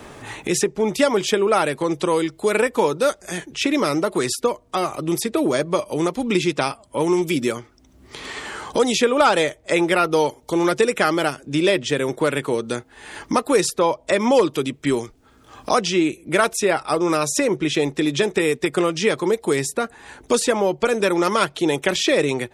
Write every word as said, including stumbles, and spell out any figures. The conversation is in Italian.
E se puntiamo il cellulare contro il Q R code, eh, ci rimanda questo ad un sito web o una pubblicità o un video. Ogni cellulare è in grado, con una telecamera, di leggere un Q R code, ma questo è molto di più. Oggi, grazie ad una semplice e intelligente tecnologia come questa, possiamo prendere una macchina in car sharing